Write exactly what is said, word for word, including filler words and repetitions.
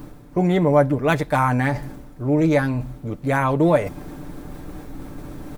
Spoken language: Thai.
พรุ่งนี้บอกว่าหยุดราชการนะรู้หรือยังหยุดยาวด้วย